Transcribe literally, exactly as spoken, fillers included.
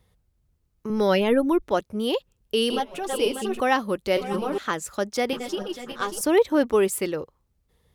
মই আৰু মোৰ পত্নীয়ে এইমাত্ৰ চেক ইন কৰা হোটেল ৰুমৰ সাজসজ্জা দেখি আচৰিত হৈ পৰিছিলোঁ।